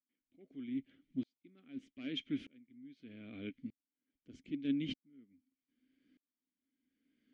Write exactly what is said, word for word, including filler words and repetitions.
Brokkoli muss immer als Beispiel für ein Gemüse herhalten, das Kinder nicht mögen.